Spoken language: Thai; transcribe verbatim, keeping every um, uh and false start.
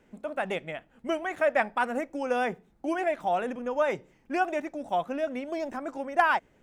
ตั้งแต่เด็กเนี่ยมึงไม่เคยแบ่งปันอะไรให้กูเลยกูไม่เคยขออะไรเลยมึงนะเว้ยเรื่องเดียวที่กูขอคือเรื่องนี้มึงยังทำให้กูไม่ได้